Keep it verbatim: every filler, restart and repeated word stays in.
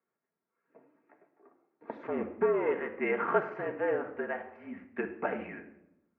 Son père était receveur de la ville de Bayeux.